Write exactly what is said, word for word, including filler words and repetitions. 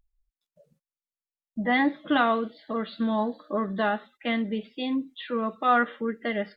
Dense clouds or smoke or dust can be seen through a powerful telescope.